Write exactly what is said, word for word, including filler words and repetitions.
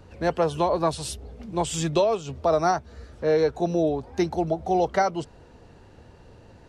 né, para os no, nossos, nossos idosos do Paraná, é, como tem colocado